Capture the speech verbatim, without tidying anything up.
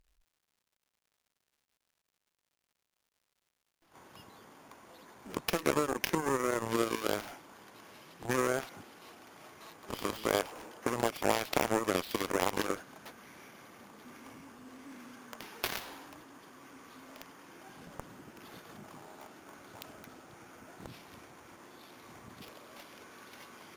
Take a little tour around where, uh, we're at. This is uh, pretty much the last time we're going to sit around here.